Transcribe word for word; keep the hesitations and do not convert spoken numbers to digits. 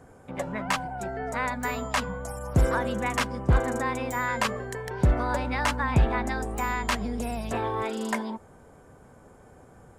Remember the time I ain't keep all these rappers just talking about it all. Boy, no, I ain't got no style for you, yeah, yeah.